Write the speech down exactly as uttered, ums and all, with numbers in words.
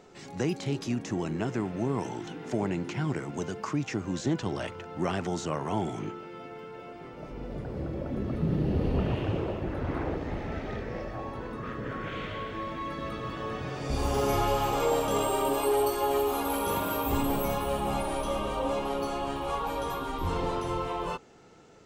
They take you to another world for an encounter with a creature whose intellect rivals our own.